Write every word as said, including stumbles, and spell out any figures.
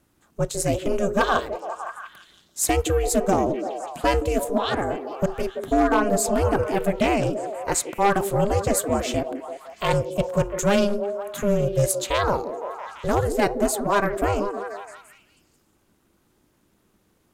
which is a Hindu god. Centuries ago, plenty of water would be poured on this lingam every day as part of religious worship, and it would drain through this channel. Notice that this water drain